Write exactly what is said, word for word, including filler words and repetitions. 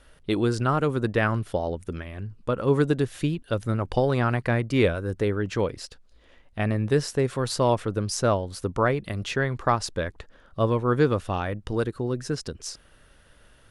It was not over the downfall of the man, but over the defeat of the Napoleonic idea that they rejoiced, and in this they foresaw for themselves the bright and cheering prospect of a revivified political existence.